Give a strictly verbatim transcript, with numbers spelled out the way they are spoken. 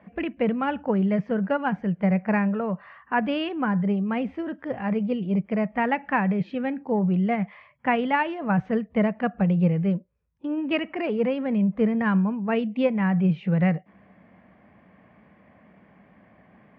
எப்படி பெருமாள் கோயிலில் சொர்க்கவாசல் திறக்கிறாங்களோ அதே மாதிரி மைசூருக்கு அருகில் இருக்கிற தலக்காடு சிவன் கோவிலில் கைலாய வாசல் திறக்கப்படுகிறது. இங்கிருக்கிற இறைவனின் திருநாமம் வைத்தியநாதேஸ்வரர்.